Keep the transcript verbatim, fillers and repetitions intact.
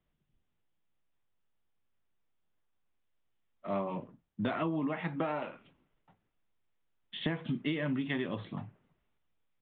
اه، ده اول واحد بقى شاف ايه امريكا دي اصلا.